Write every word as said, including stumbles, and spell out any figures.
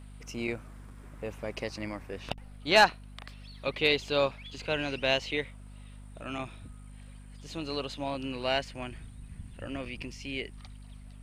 to you if I catch any more fish. Yeah. Okay, so just caught another bass here. I don't know. This one's a little smaller than the last one. I don't know if you can see it.